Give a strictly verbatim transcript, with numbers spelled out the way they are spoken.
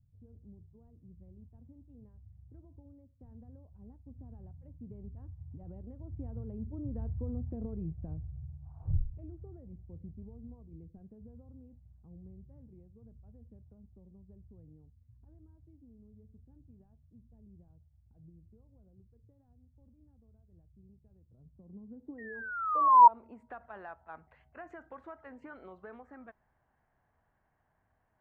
Mutual israelita-argentina provocó un escándalo al acusar a la presidenta de haber negociado la impunidad con los terroristas. El uso de dispositivos móviles antes de dormir aumenta el riesgo de padecer trastornos del sueño. Además, disminuye su cantidad y calidad, advirtió Guadalupe Terán, coordinadora de la Clínica de Trastornos de Sueño de la U A M Iztapalapa. Gracias por su atención. Nos vemos en